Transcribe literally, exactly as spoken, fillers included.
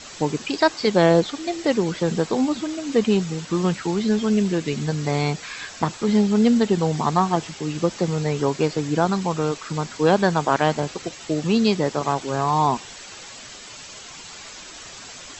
거기 피자집에 손님들이 오시는데 너무 손님들이 뭐 물론 좋으신 손님들도 있는데 나쁘신 손님들이 너무 많아가지고 이것 때문에 여기에서 일하는 거를 그만둬야 되나 말아야 되나 조금 고민이 되더라고요.